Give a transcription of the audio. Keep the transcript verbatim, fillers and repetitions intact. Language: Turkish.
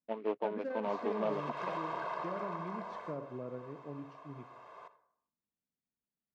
on dört, on beş, on altı onlarla. Bir ara mini çıkardılar hani on üç minik.